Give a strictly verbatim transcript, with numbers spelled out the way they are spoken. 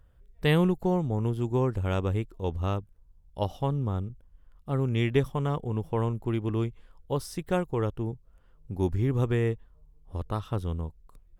তেওঁলোকৰ মনোযোগৰ ধাৰাবাহিক অভাৱ, অসন্মান আৰু নিৰ্দেশনা অনুসৰণ কৰিবলৈ অস্বীকাৰ কৰাটো গভীৰভাৱে হতাশাজনক।